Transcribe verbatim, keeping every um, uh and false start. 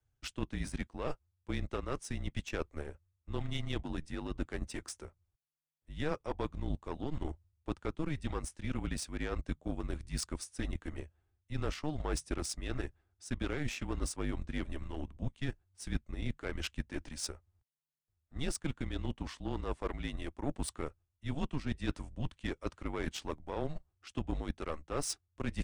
Что-то изрекла, по интонации непечатная, но мне не было дела до контекста. Я обогнул колонну, под которой демонстрировались варианты кованых дисков с ценниками, и нашел мастера смены, собирающего на своем древнем ноутбуке цветные камешки Тетриса. Несколько минут ушло на оформление пропуска, и вот уже дед в будке открывает шлагбаум, чтобы мой тарантас продефилировал.